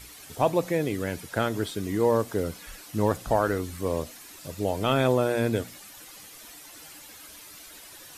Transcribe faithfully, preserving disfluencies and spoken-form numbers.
Republican. He ran for Congress in New York, uh, north part of, uh, of Long Island.